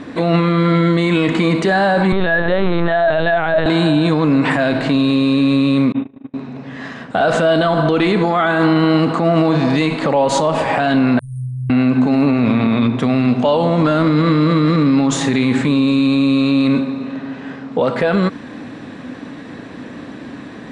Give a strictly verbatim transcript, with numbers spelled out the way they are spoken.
أم الكتاب لدينا لعلي حكيم أفنضرب عنكم الذكر صفحا أن كنتم قوما مسرفين وكم